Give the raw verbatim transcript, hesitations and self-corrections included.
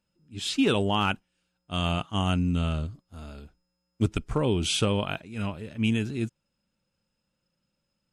you see it a lot uh, on uh, uh, with the pros. So, uh, you know, I mean, it, it